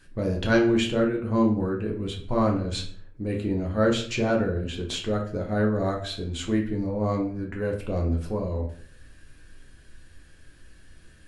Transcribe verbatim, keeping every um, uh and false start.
By the time we started homeward, it was upon us, making a harsh chatter as it struck the high rocks and sweeping along the drift on the floe.